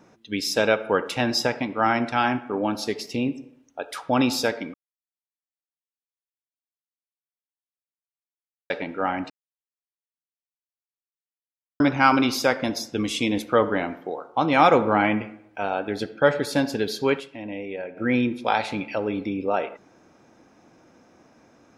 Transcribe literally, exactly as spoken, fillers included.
to be set up for a ten second grind time for one sixteenth, a twenty second grind time. Determine how many seconds the machine is programmed for. On the auto grind, uh, there's a pressure sensitive switch and a uh, green flashing L E D light.